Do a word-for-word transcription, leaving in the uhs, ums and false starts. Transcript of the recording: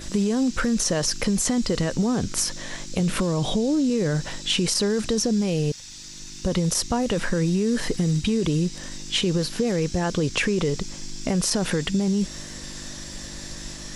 The young princess consented at once, and for a whole year she served as a maid. But in spite of her youth and beauty, she was very badly treated and suffered many